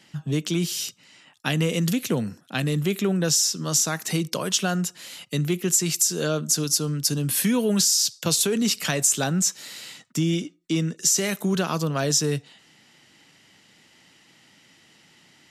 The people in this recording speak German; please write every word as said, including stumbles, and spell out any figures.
wirklich eine Entwicklung. Eine Entwicklung, dass man sagt, hey, Deutschland entwickelt sich zu, zu, zu, zu einem Führungspersönlichkeitsland, die in sehr guter Art und Weise